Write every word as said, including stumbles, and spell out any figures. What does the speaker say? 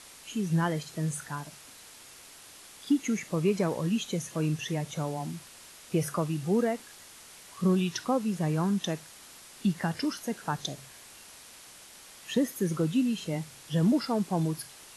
musi znaleźć ten skarb. Kiciuś powiedział o liście swoim przyjaciołom, pieskowi Burek, króliczkowi Zajączek i kaczuszce Kwaczek. Wszyscy zgodzili się, że muszą pomóc